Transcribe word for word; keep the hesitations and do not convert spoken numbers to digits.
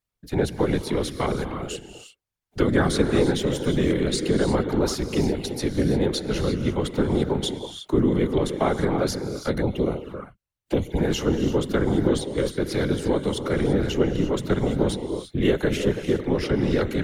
Jungtinės policijos padalinius. Daugiausia dėmesio studijoje skiriama klasikinėms civilinėms žvalgybos tarnyboms, kurių veiklos pagrindas agentūra. Techninės žvalgybos tarnybos ir specializuotos karinės žvalgybos tarnybos lieka šiek tiek nuošalyje kaip